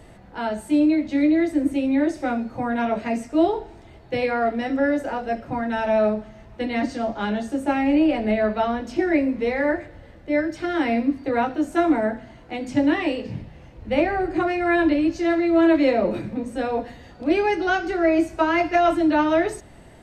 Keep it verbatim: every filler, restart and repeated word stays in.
uh, senior, juniors and seniors from Coronado High School. They are members of the Coronado, the National Honor Society, and they are volunteering their, their time throughout the summer. And tonight, they are coming around to each and every one of you. So we would love to raise five thousand dollars